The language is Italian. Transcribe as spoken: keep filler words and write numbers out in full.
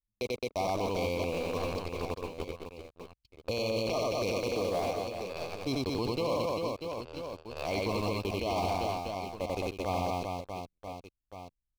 Hai conosciuto